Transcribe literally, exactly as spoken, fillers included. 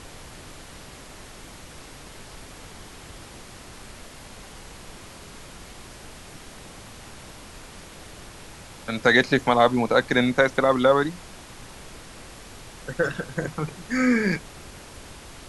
انت جيت لي في ملعبي، متأكد ان انت عايز تلعب اللعبة دي؟